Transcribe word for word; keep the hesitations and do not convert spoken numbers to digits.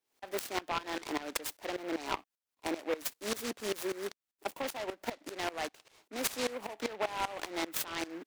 have the stamp on them, and I would just put them in the mail. And it was easy peasy. Of course, I would put, you know, like, miss you, hope you're well, and then sign